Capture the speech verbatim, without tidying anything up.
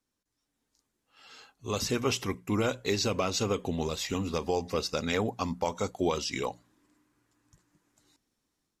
La seva estructura és a base d'acumulacions de volves de neu amb poca cohesió.